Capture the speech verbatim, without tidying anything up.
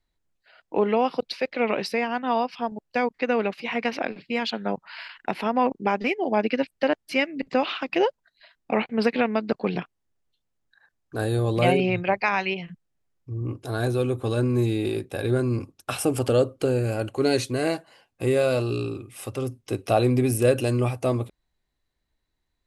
واللي هو اخد فكرة رئيسية عنها وافهم وبتاع وكده، ولو في حاجة اسأل فيها عشان لو افهمها بعدين. وبعد كده في الثلاث ايام بتوعها كده اروح مذاكرة المادة كلها، ايوه والله. يعني مراجعة عليها. مم. انا عايز اقول لك والله ان تقريبا احسن فترات آه، هنكون عشناها هي ال- فترة التعليم دي بالذات، لان الواحد طبعا